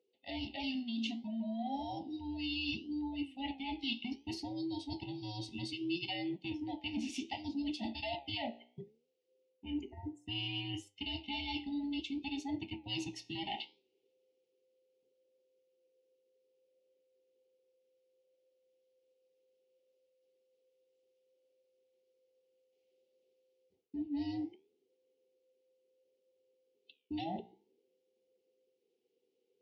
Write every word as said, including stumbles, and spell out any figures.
Hay, hay un nicho como muy, muy fuerte aquí, que pues somos nosotros los, los inmigrantes, ¿no? Que necesitamos mucha terapia. Entonces, creo que hay como un nicho interesante que puedes explorar. Uh-huh. ¿No?